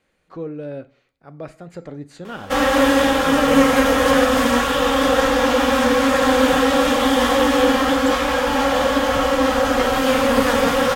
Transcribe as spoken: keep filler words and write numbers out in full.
col abbastanza tradizionale.